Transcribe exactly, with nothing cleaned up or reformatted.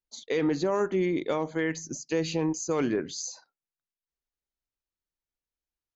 a majority of its stationed soldiers.